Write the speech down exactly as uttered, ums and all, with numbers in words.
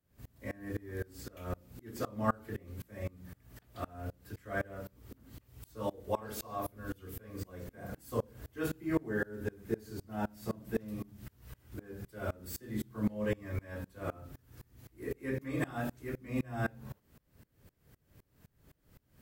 and it is uh, it's a marketing thing uh, to try to sell water softeners or things like that. So just be aware that this is not something that uh, the city's promoting, and that uh, it, it may not it may not